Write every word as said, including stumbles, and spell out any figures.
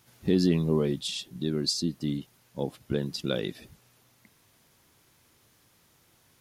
He encouraged diversity of plant life.